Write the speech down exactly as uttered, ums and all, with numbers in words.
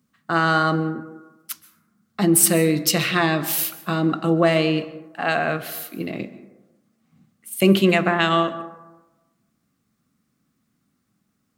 Um, and so to have um, a way of, you know, thinking about